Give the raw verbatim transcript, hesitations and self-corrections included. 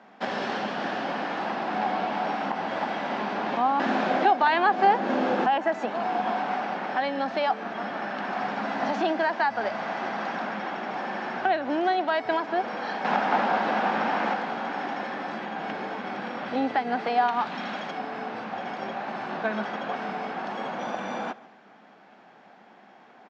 あー、今日映えます？映え写真。あれに載せよう。写真ください、後で。これほんまに映えてます？インスタに載せよう。わかります？